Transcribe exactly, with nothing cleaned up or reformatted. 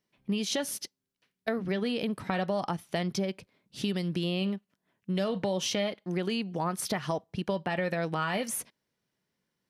And he's just a really incredible, authentic human being. No bullshit, really wants to help people better their lives.